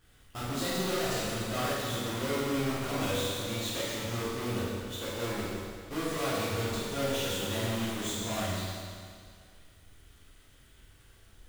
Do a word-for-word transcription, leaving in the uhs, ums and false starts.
I presented a letter to the directors of the Royal Marine of Commerce to the Inspector of Royal Marine, Inspector Owen, who advised me to purchase with any unusual supplies.